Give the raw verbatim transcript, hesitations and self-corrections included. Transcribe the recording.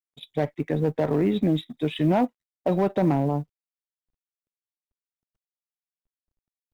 les pràctiques de terrorisme institucional a Guatemala.